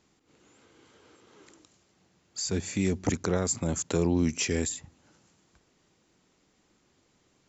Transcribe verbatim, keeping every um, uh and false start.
софия прекрасная вторую часть